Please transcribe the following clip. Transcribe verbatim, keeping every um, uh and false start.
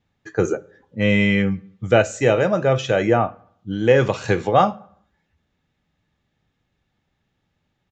כזה. וה-סי אר אם אגב שהיה לב החברה,